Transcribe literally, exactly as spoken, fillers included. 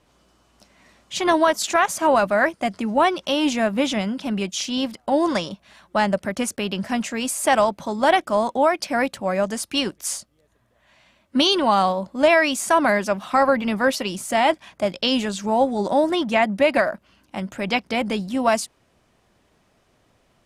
Shin-won stressed, however, that the One Asia vision can be achieved only when the participating countries settle political or territorial disputes. Meanwhile, Larry Summers of Harvard University said that Asia's role will only get bigger and predicted the U S